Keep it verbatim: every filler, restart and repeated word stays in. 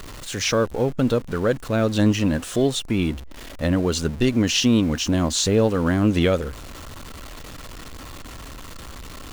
Officer Sharp opened up the Red Cloud's engine at full speed, and it was the big machine which now sailed around the other.